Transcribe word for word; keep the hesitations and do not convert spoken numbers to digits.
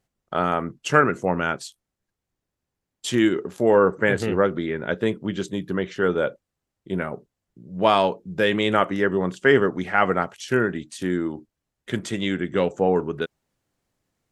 um, tournament formats to for fantasy mm-hmm. rugby. And I think we just need to make sure that, you know, while they may not be everyone's favorite, we have an opportunity to continue to go forward with this.